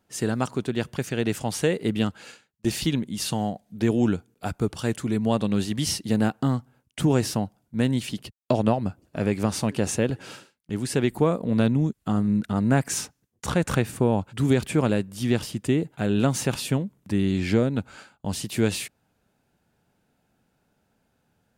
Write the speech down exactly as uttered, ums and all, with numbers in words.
c'est la marque hôtelière préférée des Français. Eh bien, des films, ils s'en déroulent à peu près tous les mois dans nos Ibis. Il y en a un tout récent, magnifique, hors norme, avec Vincent Cassel. Et vous savez quoi ? On a, nous, un, un axe très très fort d'ouverture à la diversité, à l'insertion des jeunes en situation